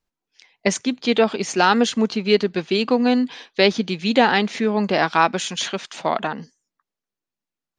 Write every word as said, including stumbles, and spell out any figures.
Es gibt jedoch islamisch motivierte Bewegungen, welche die Wiedereinführung der arabischen Schrift fordern.